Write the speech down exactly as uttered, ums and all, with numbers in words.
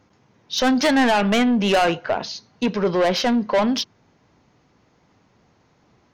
Són generalment dioiques i produeixen cons.